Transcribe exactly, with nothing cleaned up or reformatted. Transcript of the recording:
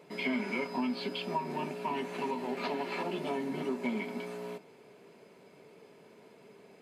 Canada on six one one five kilovolt for a forty-nine meter band.